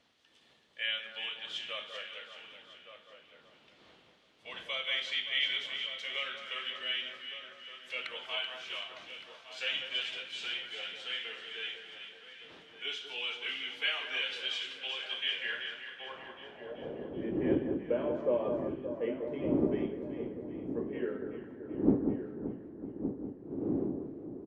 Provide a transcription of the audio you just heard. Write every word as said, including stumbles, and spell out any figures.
And the bullet just stuck right there. forty-five A C P, this was a two hundred thirty grain Federal Hydra shot. Same distance, same gun, same everything. This bullet, we found this. This is the bullet that hit here. It hit, bounced off eighteen feet from here.